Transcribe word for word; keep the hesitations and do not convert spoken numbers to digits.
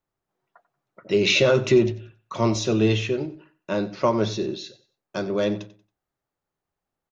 They shouted consolation and promises and went